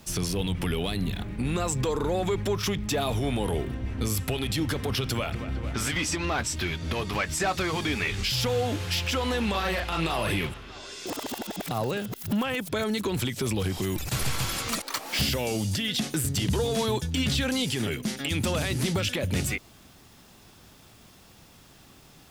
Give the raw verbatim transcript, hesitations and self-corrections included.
сезону полювання на здорове почуття гумору. З понеділка по четвер з вісімнадцятої до двадцятої години шоу, що не має аналогів, але має певні конфлікти з логікою. Шоу «Діч» з Дібровою і Чернікіною. Інтелігентні бешкетниці.